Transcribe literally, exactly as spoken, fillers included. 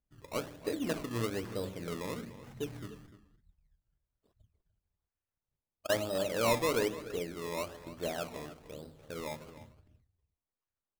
Pode terminar a primeira versão também, não? Aham, eu adorei esse jogo, o Orc Diablo, então, foi ótimo.